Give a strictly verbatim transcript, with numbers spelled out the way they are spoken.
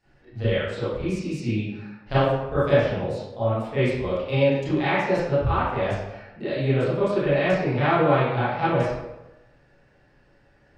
there. So P C C Health Professionals on Facebook. And to access the podcast, you know, some folks have been asking, how do I, uh, how do I